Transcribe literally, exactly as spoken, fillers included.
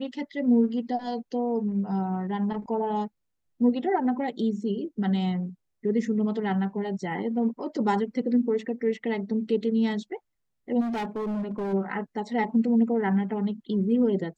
এক্ষেত্রে মুরগিটা তো উম, আহ, রান্না করা মুরগিটা রান্না করা ইজি, মানে যদি সুন্দর মতো রান্না করা যায় এবং ও তো বাজার থেকে তুমি পরিষ্কার টরিষ্কার একদম কেটে নিয়ে আসবে। এবং তারপর মনে করো, আর তাছাড়া এখন তো মনে করো রান্নাটা অনেক ইজি হয়ে যাচ্ছে।